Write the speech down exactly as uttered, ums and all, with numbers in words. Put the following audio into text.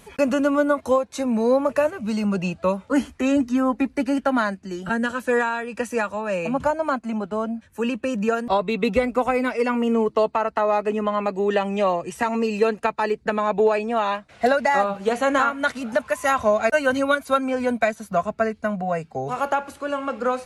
Ganda naman ng kotse mo. Magkano bili mo dito? Uy, thank you. fifty K to monthly. Ah, naka-Ferrari kasi ako eh. O, magkano monthly mo doon? Fully paid yon. O, bibigyan ko kayo ng ilang minuto para tawagan yung mga magulang nyo. Isang milyon kapalit na mga buhay nyo ah. Hello, Dad. Oh, yes, anak. Um, nakidnap kasi ako. Ito yun, he wants one million pesos daw kapalit ng buhay ko. Kakatapos ko lang mag-grocery.